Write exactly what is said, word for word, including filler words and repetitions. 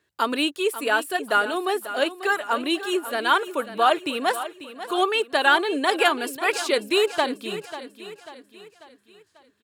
امریکی سیاست دانو منٛزٕ أکۍ کٔر امریکی زنانہٕ فٹ بال ٹیمس قومی ترانہٕ نہٕ گیونس پیٹھ شدید تنقید۔